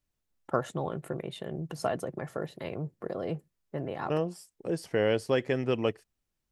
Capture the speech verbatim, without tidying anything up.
personal information besides like my first name, really, in the app. No, it's, it's fair. It's like in the like